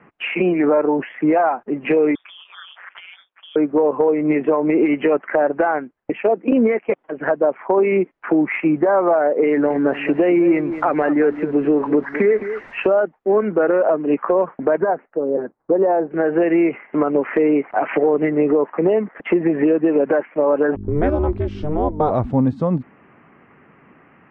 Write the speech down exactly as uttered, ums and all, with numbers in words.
چین و روسیه جایگاه‌های نظامی ایجاد کردن، شاید این یکی از هدف‌های پوشیده و اعلام نشده این عملیات بزرگ بود که شاید اون برای امریکا به دست آید، ولی از نظر منافع افغانی نگاه کنیم چیزی زیادی به دست نآورد. می‌دانم که شما به افغانستان